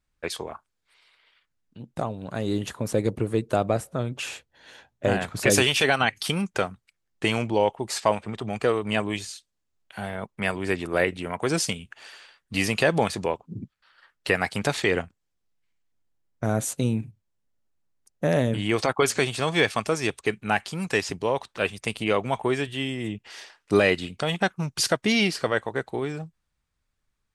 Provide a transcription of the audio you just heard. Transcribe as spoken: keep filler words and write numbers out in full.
É isso lá. Então, aí a gente consegue aproveitar bastante. É, a gente É, porque se a consegue. gente chegar na quinta, tem um bloco que se falam que é muito bom, que é o Minha Luz, é, Minha Luz é de L E D, uma coisa assim. Dizem que é bom esse bloco, que é na quinta-feira. Ah, sim. É, E outra coisa que a gente não viu é fantasia, porque na quinta, esse bloco, a gente tem que ir alguma coisa de L E D. Então a gente vai com pisca-pisca, vai qualquer coisa.